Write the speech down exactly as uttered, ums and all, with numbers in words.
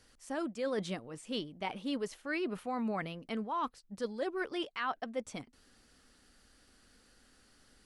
So diligent was he that he was free before morning and walked deliberately out of the tent.